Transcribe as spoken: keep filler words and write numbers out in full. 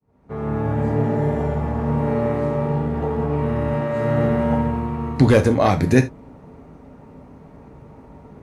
بقاتم آبدت